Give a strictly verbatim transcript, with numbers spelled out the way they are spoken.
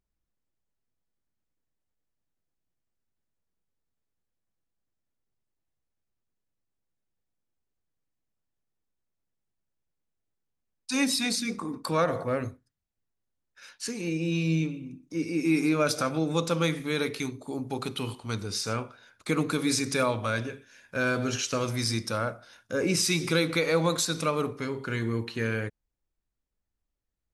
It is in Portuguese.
Sim, sim, sim, cl- claro, claro. Sim, e, e, e- e lá está. Vou, vou também ver aqui um, um pouco a tua recomendação, porque eu nunca visitei a Alemanha, ah, mas gostava de visitar. Ah, e sim, creio que é o Banco Central Europeu, creio eu que é.